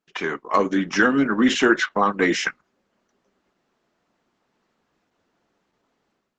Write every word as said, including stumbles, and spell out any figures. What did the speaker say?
of the German Research Foundation.